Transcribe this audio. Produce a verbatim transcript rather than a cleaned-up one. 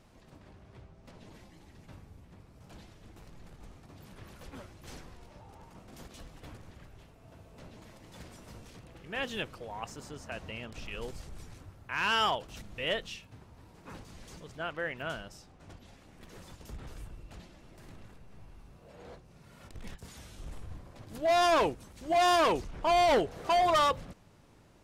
Imagine if Colossuses had damn shields. Ouch, bitch! That was not very nice. Whoa! Whoa! Oh! Hold up!